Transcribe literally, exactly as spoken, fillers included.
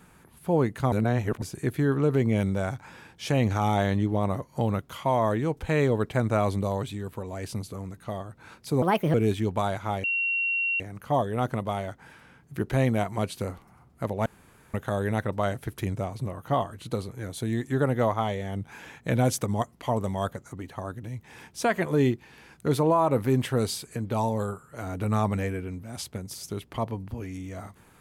fully confident here. If you're living in uh, Shanghai and you want to own a car, you'll pay over ten thousand dollars a year for a license to own the car. So the likelihood is you'll buy a high-end car. You're not going to buy a, if you're paying that much to have a license on a car, you're not going to buy a fifteen thousand dollars car. It just doesn't, you know, so you're, you're going to go high-end, and that's the mar- part of the market they'll be targeting. Secondly, there's a lot of interest in dollar-denominated uh, investments. There's probably uh,